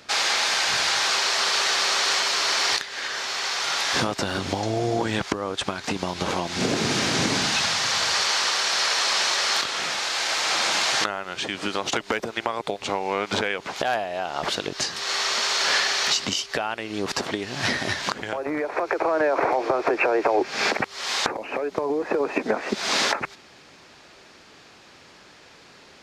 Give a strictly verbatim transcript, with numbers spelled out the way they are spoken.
Wat een mooie approach maakt die man ervan. Nou, dan zie je het al een stuk beter dan die marathon zo uh, de zee op. Ja, ja, ja, absoluut. Als je die chicane niet hoeft te vliegen. Ja. U R cent quatre-vingt-neuf, France vingt-sept, Charlie Tango. France Charlie Tango, c'est reçu, merci.